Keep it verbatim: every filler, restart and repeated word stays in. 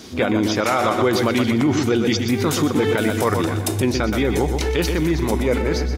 que anunciará la juez Marilyn Uf del Distrito Sur de California, en San Diego, este mismo viernes,